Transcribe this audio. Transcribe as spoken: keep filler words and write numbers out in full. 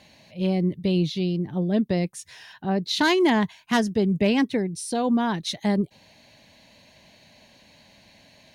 in Beijing Olympics. Uh, China has been bantered so much, and